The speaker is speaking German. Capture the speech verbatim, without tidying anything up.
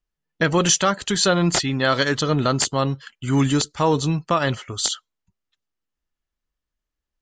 Er wurde stark durch seinen zehn Jahre älteren Landsmann Julius Paulsen beeinflusst.